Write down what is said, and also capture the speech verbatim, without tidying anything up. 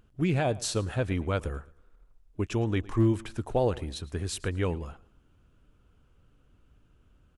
We had some heavy weather, which only proved the qualities of the Hispaniola.